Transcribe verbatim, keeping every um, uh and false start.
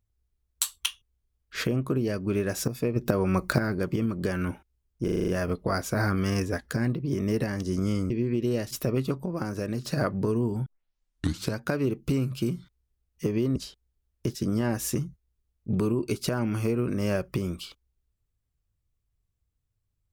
Shenkuru yagurira Safa ebitabo mukaaga by'emigano yabikwasa aha meeza kandi biine erangi nyingi bibiri. Ekitabo eky'okubanza n'ekya bururu, ekya kabiri pinki, ebindi ekinyaatsi, bururu, ekya muheru n'eya pinki.